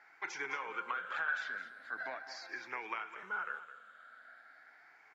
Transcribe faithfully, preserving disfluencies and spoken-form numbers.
I want you to know that my passion for butts is no laughing matter.